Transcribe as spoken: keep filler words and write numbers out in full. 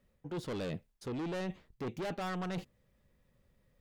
চলে চলিলে তেতিয়া তাৰ মানে